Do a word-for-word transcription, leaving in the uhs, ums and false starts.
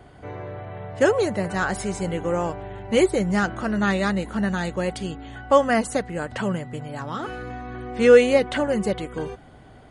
ရုပ်မြင်သံကြားအစီအစဉ်တွေကိုတော့နေ့စဉ်ညခုနှစ်နာရီကနေခုနှစ်နာရီခွဲအထိပုံမှန်ဆက်ပြီးတော့ထုတ်လွှင့်ပေးနေတာပါ။ဗီအိုအေ ရဲ့ထုတ်လွှင့်ချက်တွေကို